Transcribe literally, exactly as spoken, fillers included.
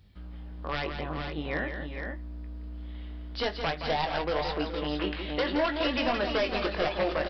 right down here, here. Just like that, a little sweet candy. There's more candies on the set. You could put a whole bunch